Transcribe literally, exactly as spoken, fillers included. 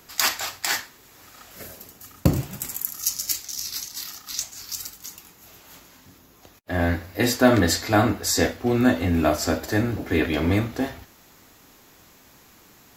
Esta mezcla se pone en la sartén previamente.